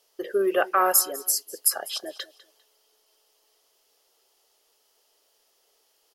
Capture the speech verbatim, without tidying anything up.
Höhle Asiens bezeichnet.